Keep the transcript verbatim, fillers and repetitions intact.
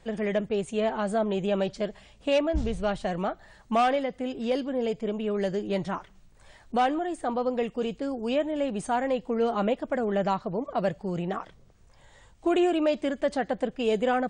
செய்தியாளர்களிடம் பேசிய அசாம் நிதியமைச்சர் ஹேமந்த் பிஸ்வா சர்மா மாநிலத்தில் இயல்பு நிலை திரும்பியுள்ளது என்றார். வன்முறை சம்பவங்கள் குறித்து உயர்நிலை விசாரணைக்குழு அமைக்கப்பட உள்ளதாகவும் அவர் கூறினார். குடியுரிமை திருத்தச் சட்டத்திற்கு எதிரான